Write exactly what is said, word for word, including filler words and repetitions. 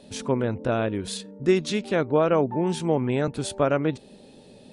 nos comentários. Dedique agora alguns momentos para meditar.